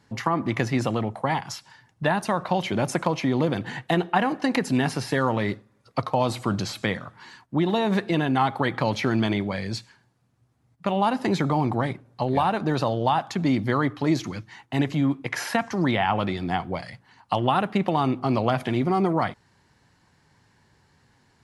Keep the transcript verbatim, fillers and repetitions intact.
Trump because he's a little crass. That's our culture. That's the culture you live in. And I don't think it's necessarily a cause for despair. We live in a not great culture in many ways, but a lot of things are going great. A yeah. lot of there's a lot to be very pleased with. And if you accept reality in that way, a lot of people on, on the left and even on the right